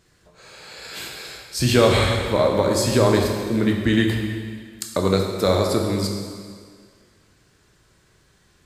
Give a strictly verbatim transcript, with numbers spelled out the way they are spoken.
Sicher, war, war ist sicher auch nicht unbedingt billig, aber das, da hast du dann das